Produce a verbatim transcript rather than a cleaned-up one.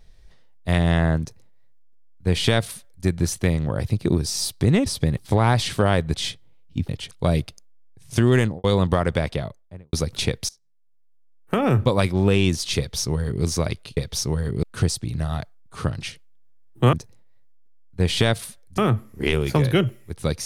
And the chef did this thing where I think it was spinach, spinach, flash fried the ch- he like threw it in oil and brought it back out, and it was like chips, huh? But like Lay's chips, where it was like chips, where it was crispy, not crunch. Huh? The chef, huh. really Sounds good. good with like